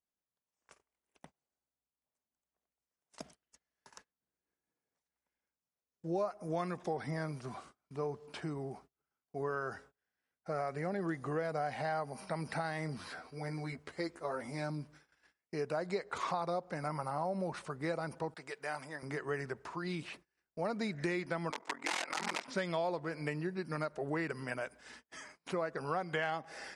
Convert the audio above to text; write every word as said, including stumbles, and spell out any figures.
What wonderful hymns, though, too, were. Uh, the only regret I have sometimes when we pick our hymn is I get caught up in them and I almost forget I'm supposed to get down here and get ready to preach. One of these days I'm going to forget and I'm going to sing all of it, and then you're just going to have to wait a minute so I can run down